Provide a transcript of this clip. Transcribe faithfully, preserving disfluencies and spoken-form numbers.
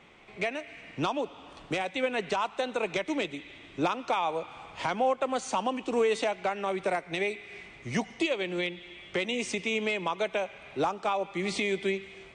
ගැන. නමුත් මේ ඇතිවෙන ජාත්‍යන්තර ගැටුමේදී ලංකාව හැමෝටම සමමිතුරු වේශයක් ගන්නවා විතරක් නෙවෙයි යුක්තිය වෙනුවෙන් පෙනී සිටීමේ මගට ලංකාව පිවිසිය යුතුයි.